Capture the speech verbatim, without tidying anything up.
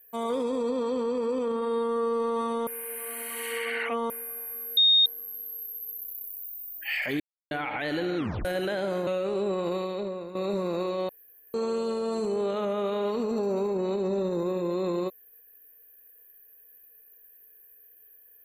حي على الفلاح